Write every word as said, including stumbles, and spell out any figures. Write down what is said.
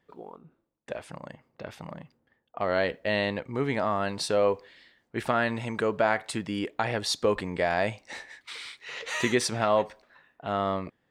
one. Definitely, definitely. All right, and moving on. So we find him go back to the I have spoken guy to get some help. Um,